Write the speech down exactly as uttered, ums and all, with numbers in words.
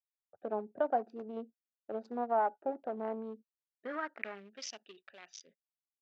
którą prowadzili, rozmowa półtonami była grą wysokiej klasy.